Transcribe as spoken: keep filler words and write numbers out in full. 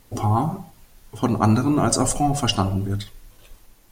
Fauxpas von anderen als Affront verstanden wird.